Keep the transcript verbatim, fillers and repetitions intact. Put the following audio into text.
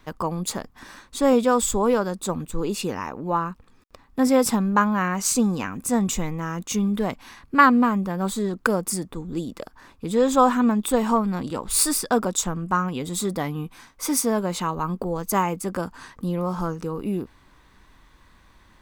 的工程，所以就所有的种族一起来挖。那些城邦啊、信仰、政权啊、军队，慢慢的都是各自独立的。也就是说，他们最后呢有四十二个城邦，也就是等于四十二个小王国，在这个尼罗河流域。